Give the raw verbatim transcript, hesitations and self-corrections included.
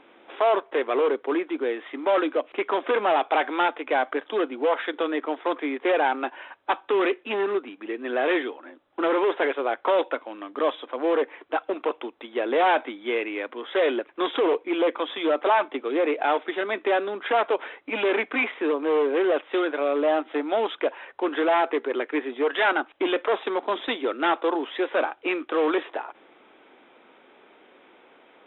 Forte valore politico e simbolico che conferma la pragmatica apertura di Washington nei confronti di Teheran, attore ineludibile nella regione. Una proposta che è stata accolta con grosso favore da un po' tutti gli alleati ieri a Bruxelles. Non solo, il Consiglio Atlantico ieri ha ufficialmente annunciato il ripristino delle relazioni tra l'alleanza e Mosca, congelate per la crisi georgiana. Il prossimo Consiglio NATO-Russia sarà entro l'estate.